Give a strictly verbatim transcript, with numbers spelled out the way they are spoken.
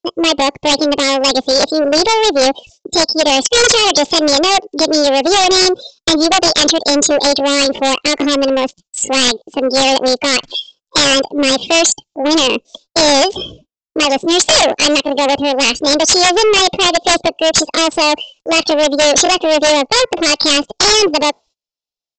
my book, Breaking the Bottle Legacy, if you leave a review, take either a screenshot or just send me a note, give me your reviewer name, and you will be entered into a drawing for Alcohol Minimalist swag, some gear that we've got. And my first winner is my listener, Sue. I'm not going to go with her last name, but she is in my private Facebook group. She's also left a review. She left a review of both the podcast and the book